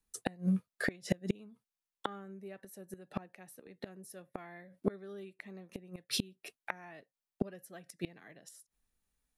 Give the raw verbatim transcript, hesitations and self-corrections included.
and creativity. On the episodes of the podcast that we've done so far, we're really kind of getting a peek at what it's like to be an artist.